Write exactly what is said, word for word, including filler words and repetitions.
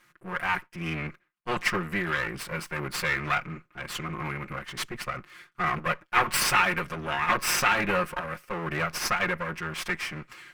were acting ultra vires, as they would say in Latin. I assume I'm the only one who actually speaks Latin, um, but outside of the law, outside of our authority, outside of our jurisdiction,